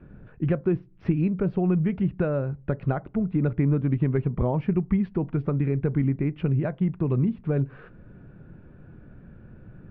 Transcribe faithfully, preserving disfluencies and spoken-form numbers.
Ich glaube, da ist zehn Personen wirklich der, der Knackpunkt, je nachdem natürlich, in welcher Branche du bist, ob das dann die Rentabilität schon hergibt oder nicht, weil